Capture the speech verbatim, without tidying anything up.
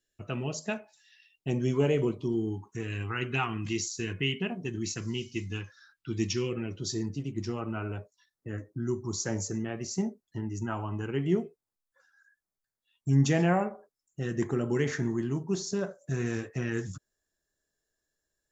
Mosca, and we were able to uh, write down this uh, paper that we submitted uh, to the journal, to scientific journal uh, Lupus Science and Medicine, and is now under review. In general, uh, the collaboration with Lupus uh, uh,